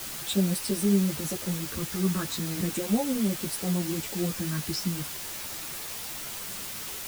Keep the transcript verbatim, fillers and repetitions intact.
чинності змінити закони про телебачення і радіомовлення, які встановлюють квоти на пісні.